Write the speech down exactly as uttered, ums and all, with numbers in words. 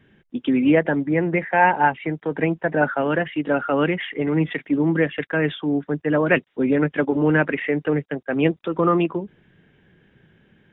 y que hoy día también deja a ciento treinta trabajadoras y trabajadores en una incertidumbre acerca de su fuente laboral. Hoy día nuestra comuna presenta un estancamiento económico